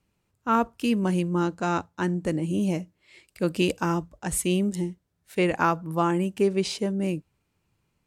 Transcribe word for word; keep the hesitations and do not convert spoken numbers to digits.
आपकी महिमा का अंत नहीं है, क्योंकि आप असीम हैं। फिर आप वाणी के विषय में